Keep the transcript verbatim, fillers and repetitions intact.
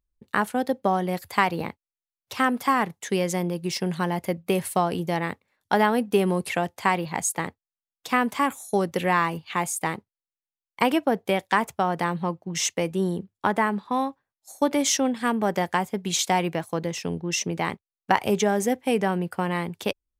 افراد بالغ‌ترین، کمتر توی زندگیشون حالت دفاعی دارن، آدمای دموکرات تری هستن، کمتر خودرأی هستن. اگه با دقت به آدم‌ها گوش بدیم، آدم‌ها خودشون هم با دقت بیشتری به خودشون گوش میدن و اجازه پیدا میکنن که